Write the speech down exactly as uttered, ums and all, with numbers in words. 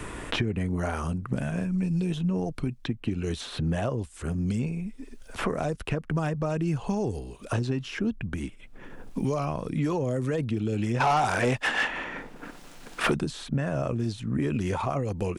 Turning round, I mean, there's no particular smell from me, for I've kept my body whole, as it should be, while you're regularly high. For the smell is really horrible